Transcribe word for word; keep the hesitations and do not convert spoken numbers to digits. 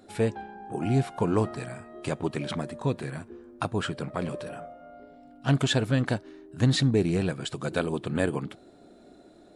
φε πολύ ευκολότερα και αποτελεσματικότερα από όσο ήταν παλιότερα. Αν και ο Σερβένκα δεν συμπεριέλαβε στον κατάλογο των έργων του